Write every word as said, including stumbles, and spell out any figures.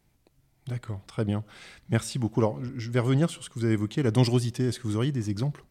D'accord, très bien. Merci beaucoup. Alors, je vais revenir sur ce que vous avez évoqué, la dangerosité. Est-ce que vous auriez des exemples ?